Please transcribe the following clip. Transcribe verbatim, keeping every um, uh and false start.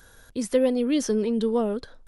Is there any reason in the world